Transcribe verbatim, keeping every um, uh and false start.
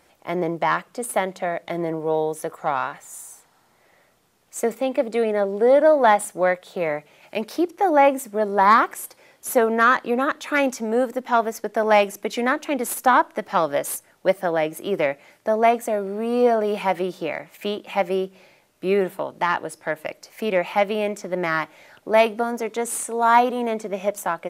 and then back to center, and then rolls across. So think of doing a little less work here, and keep the legs relaxed, so not, you're not trying to move the pelvis with the legs, but you're not trying to stop the pelvis with the legs either. The legs are really heavy here. Feet heavy, beautiful, that was perfect. Feet are heavy into the mat. Leg bones are just sliding into the hip sockets.